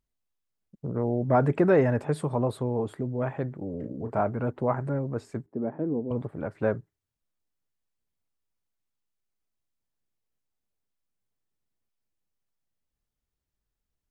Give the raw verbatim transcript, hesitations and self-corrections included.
وبعد كده يعني تحسه خلاص هو اسلوب واحد و- وتعبيرات واحدة بس بتبقى حلوة برضه في الافلام.